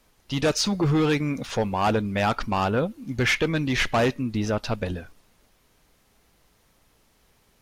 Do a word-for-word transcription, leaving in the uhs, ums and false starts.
Die dazugehörigen formalen Merkmale bestimmen die Spalten dieser Tabelle.